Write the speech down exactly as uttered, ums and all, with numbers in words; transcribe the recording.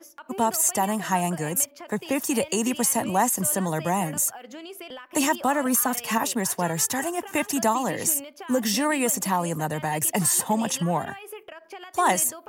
Depop's stunning high-end goods for fifty to eighty percent less than similar brands. They have buttery soft cashmere sweaters starting at fifty dollars, luxurious Italian leather bags, and so much more. Plus,